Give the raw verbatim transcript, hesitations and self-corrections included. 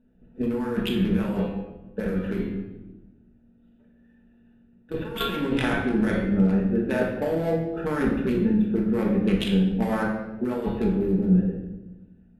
in order to develop better treatment. The first thing we have to recognize is that all current treatments for drug addiction are relatively limited.